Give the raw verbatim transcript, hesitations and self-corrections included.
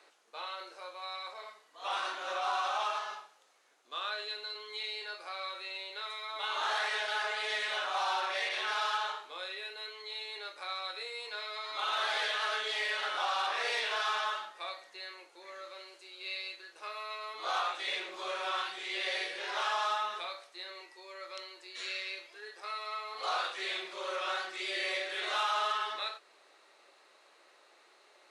बान्धवाः बान्धवाः मायनन्येन भावेन मायनन्येन भावेन मायनन्येन भावेन मायनन्येन भावेन भक्तिं कुर्वन्ति ये दृढां भक्तिं कुर्वन्ति ये दृढां भक्तिं कुर्वन्ति ये दृढां भक्तिं कुर्वन्ति ये दृढां